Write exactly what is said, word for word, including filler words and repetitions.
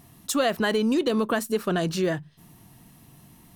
twelve na the new democracy dey for Nigeria.